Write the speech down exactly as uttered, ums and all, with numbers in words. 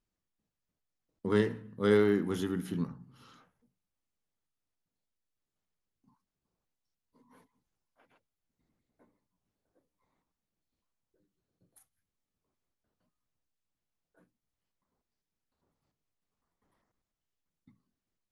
Oui, oui, oui, oui, j'ai vu le film.